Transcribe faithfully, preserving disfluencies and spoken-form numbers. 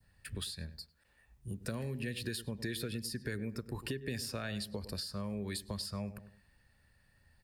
por cento. Então, diante desse contexto, a gente se pergunta por que pensar em exportação ou expansão